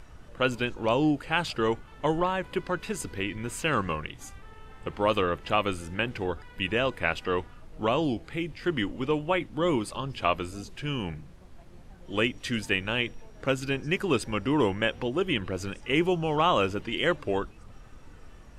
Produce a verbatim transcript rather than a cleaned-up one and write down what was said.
President Raul Castro arrived to participate in the ceremonies. The brother of Chávez's mentor, Fidel Castro, Raul paid tribute with a white rose on Chávez's tomb. Late Tuesday night, President Nicolas Maduro met Bolivian President Evo Morales at the airport